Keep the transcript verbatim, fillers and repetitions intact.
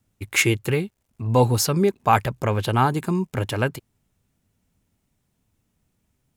क्षेत्रे बहु सम्यक् पाठप्रवचनादिकं प्रचलति।